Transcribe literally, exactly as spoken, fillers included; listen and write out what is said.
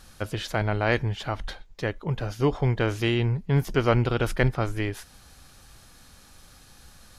er sich seiner Leidenschaft, der Untersuchung der Seen, insbesondere des Genfersees.